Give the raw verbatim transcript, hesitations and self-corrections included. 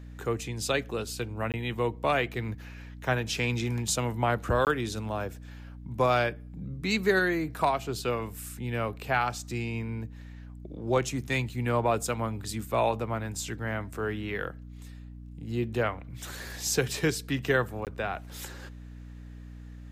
coaching cyclists and running Evoke Bike and kind of changing some of my priorities in life. But be very cautious of, you know, casting what you think you know about someone because you followed them on Instagram for a year. You don't. So just be careful with that.